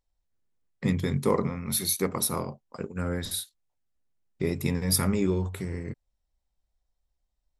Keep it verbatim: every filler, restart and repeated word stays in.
en tu entorno. No sé si te ha pasado alguna vez que tienes amigos que